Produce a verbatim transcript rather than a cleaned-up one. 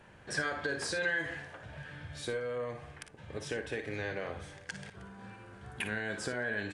top dead center, so let's start taking that off. Alright, sorry I didn't